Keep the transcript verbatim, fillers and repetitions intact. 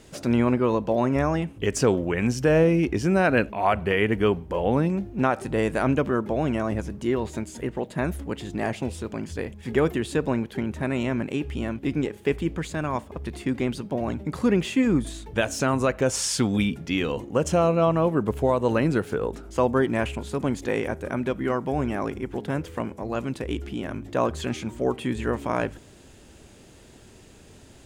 Then you want to go to the bowling alley? It's a Wednesday? Isn't that an odd day to go bowling? Not today. The M W R Bowling Alley has a deal since April tenth, which is National Siblings Day. If you go with your sibling between ten a.m. and eight p.m., you can get fifty percent off up to two games of bowling, including shoes. That sounds like a sweet deal. Let's head on over before all the lanes are filled. Celebrate National Siblings Day at the M W R Bowling Alley, April tenth from eleven to eight p.m. Dial extension four two zero five.